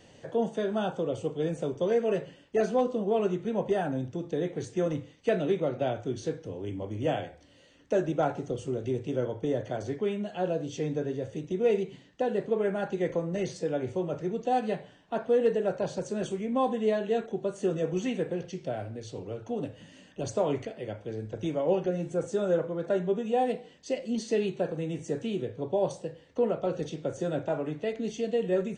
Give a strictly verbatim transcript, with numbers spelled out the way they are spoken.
Ha confermato la sua presenza autorevole e ha svolto un ruolo di primo piano in tutte le questioni che hanno riguardato il settore immobiliare. Dal dibattito sulla direttiva europea Case Green alla vicenda degli affitti brevi, dalle problematiche connesse alla riforma tributaria a quelle della tassazione sugli immobili e alle occupazioni abusive, per citarne solo alcune. La storica e rappresentativa organizzazione della proprietà immobiliare si è inserita con iniziative, proposte, con la partecipazione a tavoli tecnici e delle audizioni